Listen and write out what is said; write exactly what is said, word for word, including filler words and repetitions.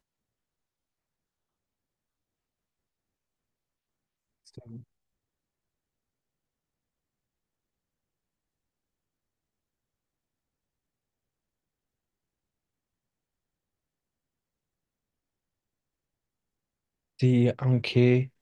Sí. Sí, aunque